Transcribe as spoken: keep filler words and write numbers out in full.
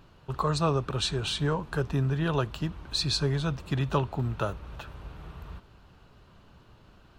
El cost de depreciació que tindria l'equip si s'hagués adquirit al comptat.